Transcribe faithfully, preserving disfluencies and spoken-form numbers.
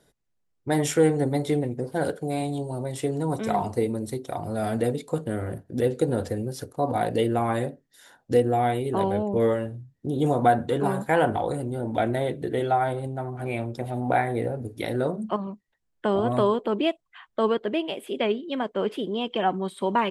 Mainstream thì mainstream mình cũng khá là ít nghe, nhưng mà mainstream nếu mà Ừ. chọn thì mình sẽ chọn là David Kushner. David Kushner thì nó sẽ có bài Daylight á. Daylight với lại bài Ồ. Burn, nhưng nhưng mà bài Daylight Ồ. khá là nổi, hình như là bài này Daylight năm hai không hai ba gì đó được giải lớn. Ờ, tớ tớ ờ tớ biết tớ tớ biết nghệ sĩ đấy, nhưng mà tớ chỉ nghe kiểu là một số bài